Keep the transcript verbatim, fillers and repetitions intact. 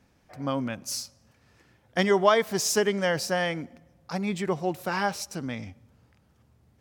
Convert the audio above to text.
moments. And your wife is sitting there saying, I need you to hold fast to me.